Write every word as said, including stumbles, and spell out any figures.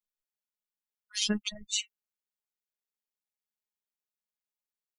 krzyczeć,